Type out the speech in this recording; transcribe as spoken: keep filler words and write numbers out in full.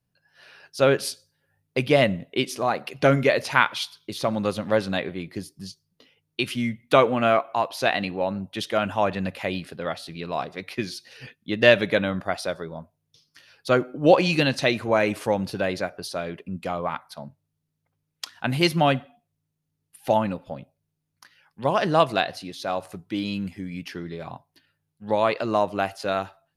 So it's, again, it's like, don't get attached if someone doesn't resonate with you, because if you don't want to upset anyone, just go and hide in a cave for the rest of your life, because you're never going to impress everyone. So what are you going to take away from today's episode and go act on? And here's my final point. Write a love letter to yourself for being who you truly are. Write a love letter